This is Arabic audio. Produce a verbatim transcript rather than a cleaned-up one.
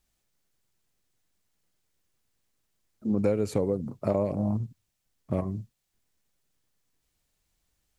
مدرس هو برضه، اه اه اه.